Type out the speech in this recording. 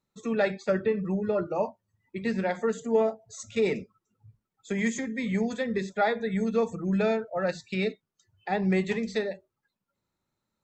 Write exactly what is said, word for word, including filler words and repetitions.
to like certain rule or law, it is refers to a scale. So you should be use and describe the use of ruler or a scale and measuring